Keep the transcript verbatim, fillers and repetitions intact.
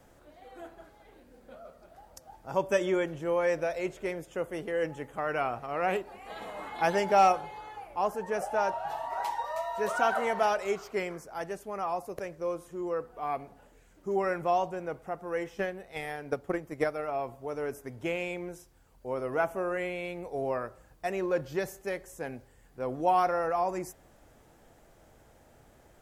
I hope that you enjoy the H Games trophy here in Jakarta, all right? I think uh, also just uh, just talking about H Games, I just want to also thank those who were um, who were involved in the preparation and the putting together of whether it's the games or the refereeing or any logistics and the water, all these